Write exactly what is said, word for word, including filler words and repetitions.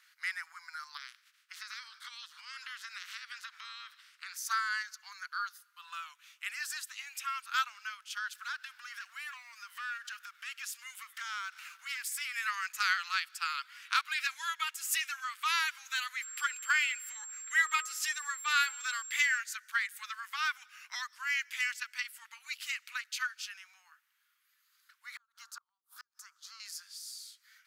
men and women alike. It says, I will cause wonders in the heavens above and signs on the earth below. And is this the end times? I don't know, church, but I do believe that we are on the verge of the biggest move of God we have seen in our entire lifetime. I believe that we're about to see the revival that we've been praying for. We're about to see the revival that our parents have prayed for, the revival our grandparents have paid for, but we can't play church anymore. We got to get to authentic Jesus.